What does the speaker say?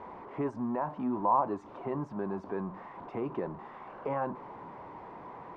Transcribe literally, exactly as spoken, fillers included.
His nephew Lot, his kinsman, has been taken. And